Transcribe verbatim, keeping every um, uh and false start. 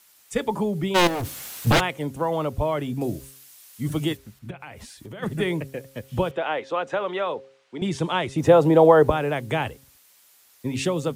Typical being black and throwing a party move. You forget the ice. If everything but the ice. So I tell him, yo, we need some ice. He tells me, don't worry about it. I got it. And he shows up